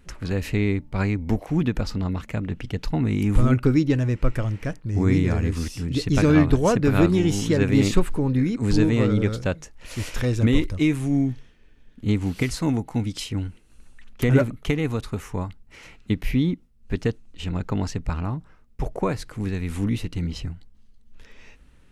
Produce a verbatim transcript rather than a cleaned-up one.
Vous avez fait, pareil, beaucoup de personnes remarquables depuis quatre ans. Mais Pendant vous... le Covid, il n'y en avait pas quarante-quatre. Mais oui, oui allez, vous, ils ont grave. eu le droit de venir grave. ici vous avec avez, des sauf-conduits. Vous pour, avez un Ilopstat. C'est très important. Mais et vous, et vous, quelles sont vos convictions ? Quelle, Alors, est, quelle est votre foi ? Et puis, peut-être, j'aimerais commencer par là. Pourquoi est-ce que vous avez voulu cette émission ?